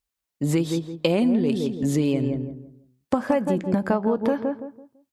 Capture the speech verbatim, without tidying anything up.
sich ähnlich sehen, походить на кого-то,